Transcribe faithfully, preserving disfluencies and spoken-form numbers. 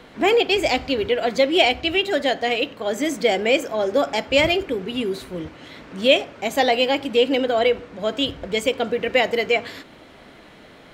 When it is activated, और जब ये एक्टिवेट हो जाता है, it causes damage although appearing to be useful. ये ऐसा लगेगा कि देखने में तो और बहुत ही जैसे कंप्यूटर पे आते रहते हैं